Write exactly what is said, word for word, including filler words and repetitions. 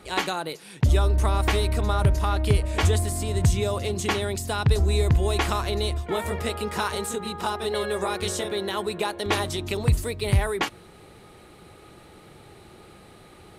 I got it. Young profit, come out of pocket just to see the geoengineering stop it. We are boycotting it. Went from picking cotton to be popping on the rocket ship, and now we got the magic and we freaking Harry